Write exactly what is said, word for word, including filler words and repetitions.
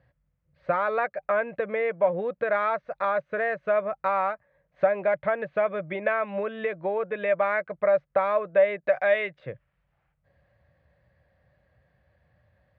सालक अंत मे बहुत रास आश्रय सभ आ संगठन सभ बिना मूल्य गोद लेबाक प्रस्ताव दैत अछि।